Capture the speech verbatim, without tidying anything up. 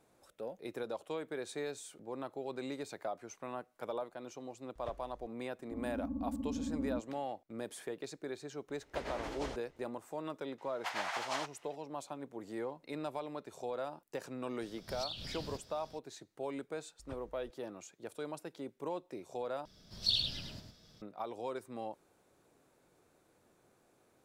Οι τριάντα οκτώ υπηρεσίες μπορεί να ακούγονται λίγες σε κάποιους, πρέπει να καταλάβει κανείς όμως ότι είναι παραπάνω από μία την ημέρα. Αυτό σε συνδυασμό με ψηφιακές υπηρεσίες οι οποίες καταργούνται διαμορφώνει ένα τελικό αριθμό. Προφανώς ο στόχος μας σαν Υπουργείο είναι να βάλουμε τη χώρα τεχνολογικά πιο μπροστά από τις υπόλοιπες στην Ευρωπαϊκή Ένωση. Γι' αυτό είμαστε και η πρώτη χώρα αλγόριθμο